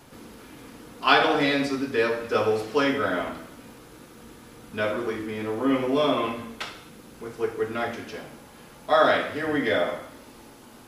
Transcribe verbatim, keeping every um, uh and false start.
Idle hands are the de devil's playground. Never leave me in a room alone with liquid nitrogen. All right, here we go.